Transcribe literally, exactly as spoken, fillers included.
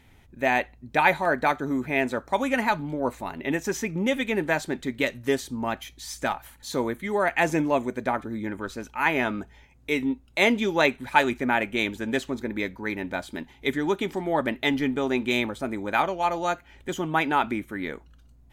that diehard Doctor Who fans are probably going to have more fun, and it's a significant investment to get this much stuff. So if you are as in love with the Doctor Who universe as I am, in, and you like highly thematic games, then this one's going to be a great investment. If you're looking for more of an engine-building game or something without a lot of luck, this one might not be for you.